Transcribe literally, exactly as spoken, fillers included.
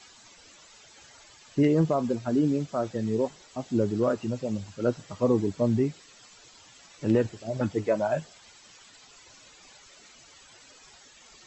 في ينفع عبد الحليم ينفع كان يروح حفلة دلوقتي مثلا من حفلات التخرج والفان دي اللي هي بتتعمل في الجامعات؟